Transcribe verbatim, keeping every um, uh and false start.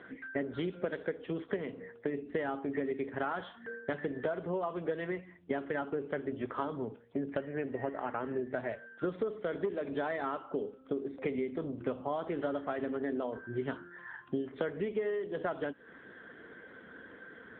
या जीभ पर रखकर चूसते हैं तो इससे आपके गले की खराश या फिर दर्द हो आपके गले में या फिर आपको सर्दी जुकाम हो, इन सभी में बहुत आराम मिलता है। दोस्तों सर्दी लग जाए आपको तो इसके लिए तो बहुत ही ज़्यादा फायदेमंद है लौंग। जी हाँ, सर्दी के जैसे आप जानते